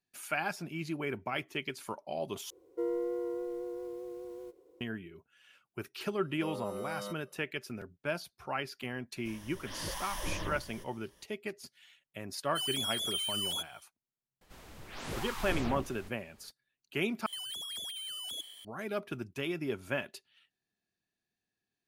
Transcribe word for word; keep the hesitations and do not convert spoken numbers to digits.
fast and easy way to buy tickets for all the near you. With killer deals on last-minute tickets and their best price guarantee, you can stop stressing over the tickets and start getting hyped for the fun you'll have. Forget planning months in advance. Game time right up to the day of the event.